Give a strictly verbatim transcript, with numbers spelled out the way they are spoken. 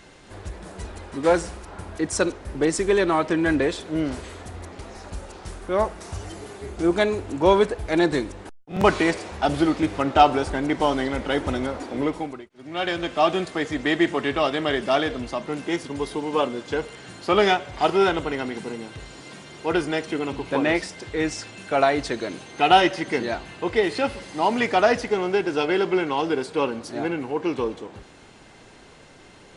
because it's a basically a North Indian dish. Mm. So you can go with anything. But taste absolutely fantabulous. Kandipa vandinga try pannunga ungalukkum pidikum. Munadi vand Cajun spicy baby potato adhe mari daal edum saaptom taste romba super ah irundhu chef. Solunga adutha enna panni kaamikka poringa? What is next you're going to cook? The for next us? is kadai chicken. Kadai chicken. Yeah. Okay, chef. Normally kadai chicken vand it is available in all the restaurants, yeah. even in hotels also.